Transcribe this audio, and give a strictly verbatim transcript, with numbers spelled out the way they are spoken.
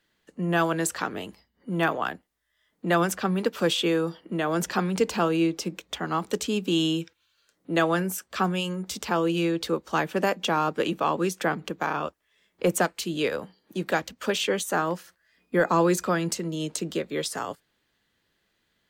No one is coming. No one. No one's coming to push you. No one's coming to tell you to turn off the T V. No one's coming to tell you to apply for that job that you've always dreamt about. It's up to you. You've got to push yourself. You're always going to need to give yourself.